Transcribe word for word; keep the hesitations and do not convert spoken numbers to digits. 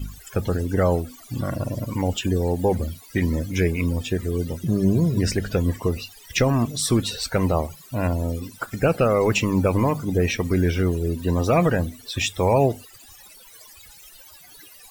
который играл молчаливого Боба в фильме «Джей и молчаливый Боб», mm-hmm. если кто не в курсе. В чем суть скандала? Когда-то очень давно, когда еще были живы динозавры, существовал